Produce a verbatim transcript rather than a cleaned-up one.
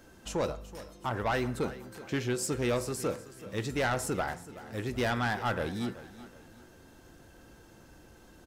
硕的，二十八英寸，支持 四 K 一四四、H D R 四百、H D M I 二点一。